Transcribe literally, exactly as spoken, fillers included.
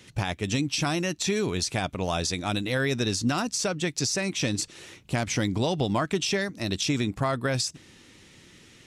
packaging. China, too, is capitalizing on an area that is not subject to sanctions, capturing global market share and achieving progress